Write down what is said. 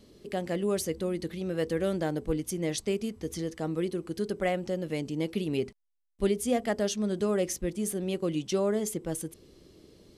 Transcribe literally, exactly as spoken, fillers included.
Kanë kaluar sektorit të krimeve të rënda në policinë e shtetit, të cilët kanë mbërritur këtë të premte në vendin e krimit. Policia ka tashmë në dorë ekspertizën mjekoligjore, sipas së